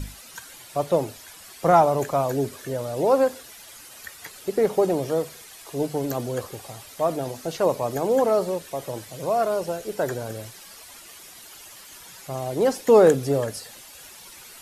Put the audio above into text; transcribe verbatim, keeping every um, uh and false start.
Потом правая рука луп, левая ловит. И переходим уже к лупу на обоих руках. По одному. Сначала по одному разу, потом по два раза и так далее. Не стоит делать